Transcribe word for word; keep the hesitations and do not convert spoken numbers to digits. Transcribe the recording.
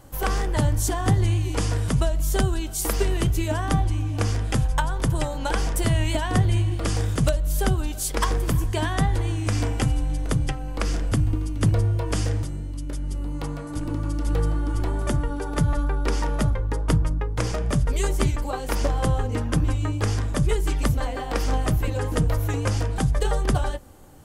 Financially, but so rich spiritually, I'm poor materially, but so rich artistically. Music was born in me. Music is my life, my philosophy. Don't bother.